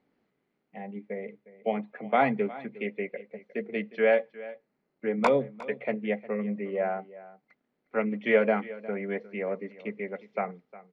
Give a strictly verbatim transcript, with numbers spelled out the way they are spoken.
And if I want to combine those two key figures, I can simply drag, remove the candia from the uh, from the drill down. So you will see all these key figures summed.